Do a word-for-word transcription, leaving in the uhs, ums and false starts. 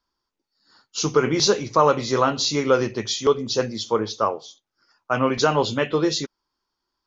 Supervisa i fa la vigilància i la detecció d'incendis forestals, analitzant els mètodes i